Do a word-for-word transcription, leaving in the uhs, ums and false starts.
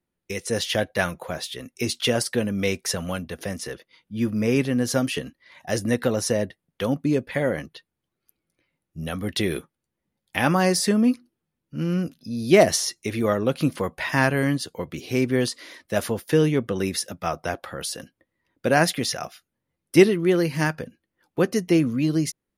It's a shutdown question. It's just going to make someone defensive. You've made an assumption. As Nicola said, don't be a parent. Number two, am I assuming? Mm, yes, if you are looking for patterns or behaviors that fulfill your beliefs about that person. But ask yourself, did it really happen? What did they really say?